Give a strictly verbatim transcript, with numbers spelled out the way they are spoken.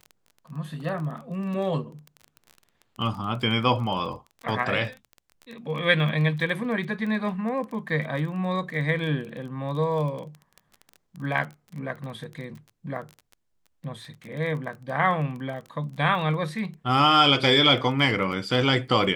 ¿cómo se llama? Un modo. Ajá, tiene dos modos, o Ajá, tres. eh, eh, bueno, en el teléfono ahorita tiene dos modos porque hay un modo que es el, el modo Black, Black no sé qué, Black no sé qué, Black Down, Black Hawk Down, algo así. Ah, la caída del halcón negro, esa es la historia.